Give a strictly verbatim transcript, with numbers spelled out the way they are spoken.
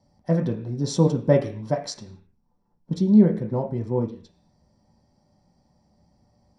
Evidently this sort of begging vexed him, but he knew it could not be avoided.